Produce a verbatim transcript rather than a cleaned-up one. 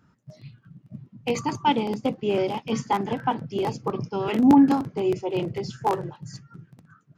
Estas paredes de piedra están repartidas por todo el mundo de diferentes formas.